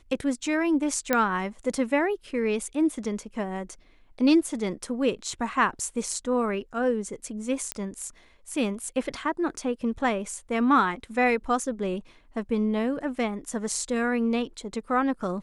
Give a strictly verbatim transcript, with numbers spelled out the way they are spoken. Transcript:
It was during this drive that a very curious incident occurred, an incident to which perhaps this story owes its existence, since if it had not taken place, there might, very possibly, have been no events of a stirring nature to chronicle.